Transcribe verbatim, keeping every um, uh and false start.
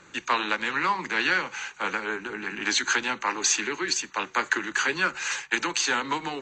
Ils parlent la même langue d'ailleurs. Les Ukrainiens parlent aussi le russe, ils ne parlent pas que l'ukrainien. Et donc il y a un moment